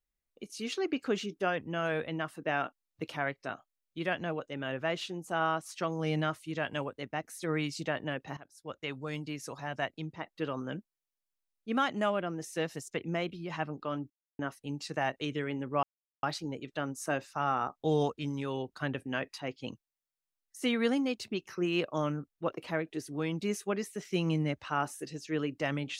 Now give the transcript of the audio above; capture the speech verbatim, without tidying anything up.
it's usually because you don't know enough about the character. You don't know what their motivations are strongly enough. You don't know what their backstory is. You don't know perhaps what their wound is or how that impacted on them. You might know it on the surface, but maybe you haven't gone enough into that either in the writing that you've done so far or in your kind of note-taking. So you really need to be clear on what the character's wound is. What is the thing in their past that has really damaged